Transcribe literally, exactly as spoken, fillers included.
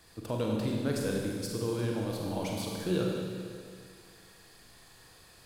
Då talar jag om tillväxt eller vinst, och då är det många som har som strategi att